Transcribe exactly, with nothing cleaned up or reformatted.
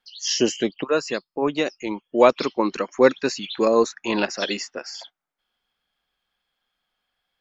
Su estructura se apoya en cuatro contrafuertes situados en las aristas.